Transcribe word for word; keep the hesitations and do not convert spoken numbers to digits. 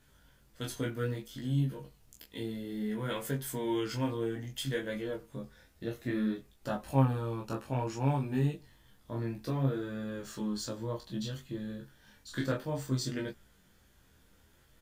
faut trouver le bon équilibre. Et ouais, en fait, faut joindre l'utile à l'agréable, quoi. C'est-à-dire que t'apprends, t'apprends en jouant, mais en même temps, euh, faut savoir te dire que ce que t'apprends, faut essayer de le mettre